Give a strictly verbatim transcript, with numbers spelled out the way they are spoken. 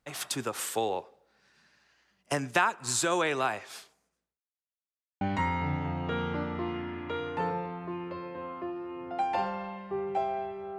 life to the full. And that Zoe life,